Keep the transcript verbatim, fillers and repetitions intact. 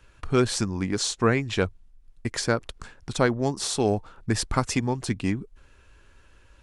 personally a stranger, except that I once saw Miss Patty Montague